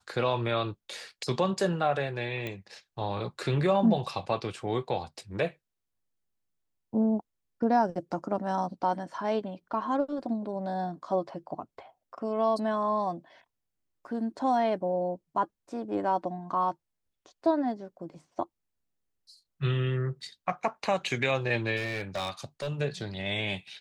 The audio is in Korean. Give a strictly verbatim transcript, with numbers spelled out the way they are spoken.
그러면 두 번째 날에는 어, 근교 응. 한번 가봐도 좋을 것 같은데? 음, 그래야겠다. 그러면 나는 사 일이니까 하루 정도는 가도 될 것 같아. 그러면 근처에 뭐 맛집이라던가 추천해줄 곳 있어? 음, 아카타 주변에는 나 갔던 데 중에